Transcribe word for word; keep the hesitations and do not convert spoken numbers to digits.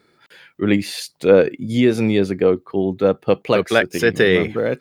released uh, years and years ago called uh, Perplexity. Perplexity. Remember it?